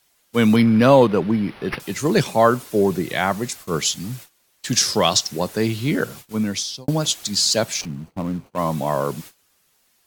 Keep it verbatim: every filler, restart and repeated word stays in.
when we know that we, it, it's really hard for the average person to trust what they hear when there's so much deception coming from our